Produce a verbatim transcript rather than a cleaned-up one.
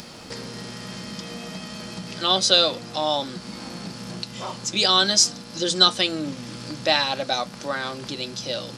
And also, um, to be honest, there's nothing bad about Brown getting killed.